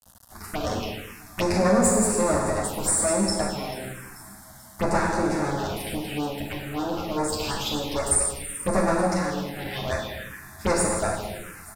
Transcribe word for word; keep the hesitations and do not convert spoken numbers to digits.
Analysis was as the same subject. The document highlight contained a one closed caption disc with a running time of an hour. Here's a clip.